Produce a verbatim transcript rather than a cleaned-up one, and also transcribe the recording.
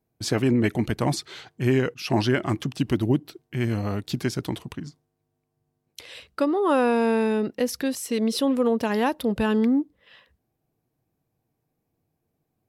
servir de mes compétences et changer un tout petit peu de route et euh, quitter cette entreprise. Comment euh, est-ce que ces missions de volontariat t'ont permis